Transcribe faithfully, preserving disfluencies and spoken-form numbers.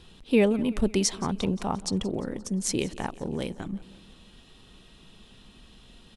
Here, let me put these haunting thoughts into words and see if that will lay them.